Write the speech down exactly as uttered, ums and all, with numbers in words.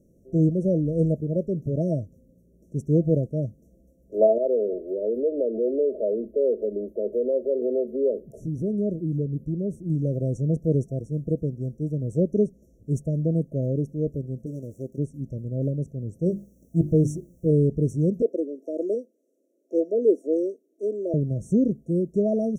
tuvimos en la primera temporada, que estuvo por acá. Claro, y ahí les mandé un mensajito de felicitación hace algunos días. Sí, señor, y lo emitimos y le agradecemos por estar siempre pendientes de nosotros. Estando en Ecuador estuvo pendiente de nosotros y también hablamos con usted. Y pues, eh, presidente, preguntarle cómo le fue en la UNASUR, qué, qué balance